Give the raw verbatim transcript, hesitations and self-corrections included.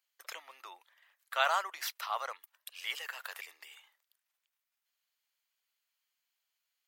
చిత్రం ముందు కరాలుడి స్థావరం లీలగా కదిలింది.